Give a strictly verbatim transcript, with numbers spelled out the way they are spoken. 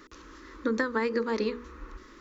ну давай говори